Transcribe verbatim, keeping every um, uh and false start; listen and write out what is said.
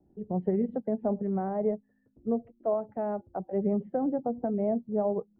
com o serviço de atenção primária no que toca à prevenção de afastamento, de